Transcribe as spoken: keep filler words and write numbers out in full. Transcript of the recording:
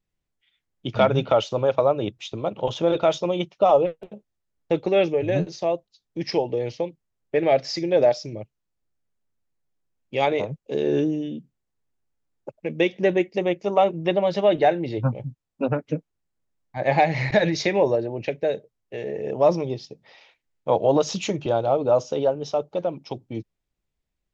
Hı Icardi'yi hı. karşılamaya falan da gitmiştim ben. Osimhen'i karşılamaya gittik abi. Takılıyoruz Hı hı. böyle. Saat üç oldu en son. Benim ertesi günde dersim var. Yani Tamam. e, bekle bekle bekle lan dedim, acaba gelmeyecek mi? Yani şey mi oldu acaba, uçakta e, vaz mı geçti? Ya olası, çünkü yani abi Galatasaray'a gelmesi hakikaten çok büyük.